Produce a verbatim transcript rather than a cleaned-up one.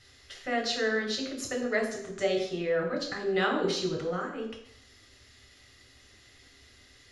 fetch her and she could spend the rest of the day here, which I know she would like.